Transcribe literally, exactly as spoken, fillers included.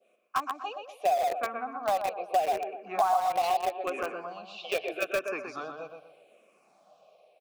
I think so. If I remember right, it was like, while magic was unleashed. Yeah, because that, that's exactly.